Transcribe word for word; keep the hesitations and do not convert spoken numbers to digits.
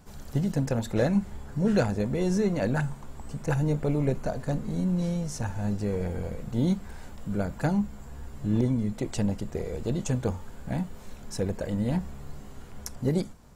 Jadi tuan-tuan sekalian, mudah saja. Bezanya adalah kita hanya perlu letakkan ini sahaja di belakang link YouTube channel kita. Jadi contoh, eh, saya letak ini ya. Jadi